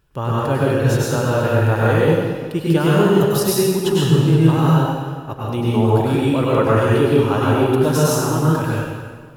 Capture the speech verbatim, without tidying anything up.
बात का डर सताता रहता है कि क्या मैं अब से कुछ महीने बाद अपनी नौकरी और पढ़ाई के भारी बोझ का सामना कर